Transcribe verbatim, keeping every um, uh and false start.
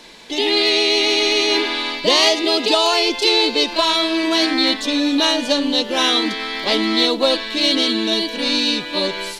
Dream. There's no joy to be found when you're two miles on the ground, when you're working in the three-foot